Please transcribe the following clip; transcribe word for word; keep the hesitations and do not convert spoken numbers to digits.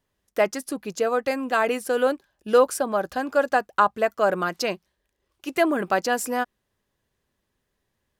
त्याचे चुकीचे वटेन गाडी चलोवन लोक समर्थन करतात आपल्या कर्माचें. कितें म्हणपाचें असल्यांक?